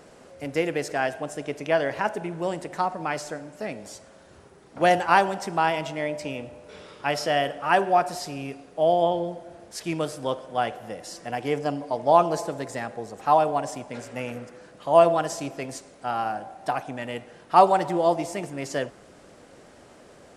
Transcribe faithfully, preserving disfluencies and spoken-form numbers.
and database guys, once they get together, have to be willing to compromise certain things. When I went to my engineering team, I said, I want to see all schemas look like this. And I gave them a long list of examples of how I want to see things named, how I want to see things uh, documented, how I want to do all these things. And they said,